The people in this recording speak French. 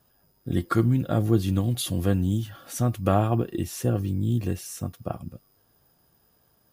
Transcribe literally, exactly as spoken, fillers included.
Les communes avoisinantes sont Vanny, Sainte-Barbe et Servigny-lès-Sainte-Barbe.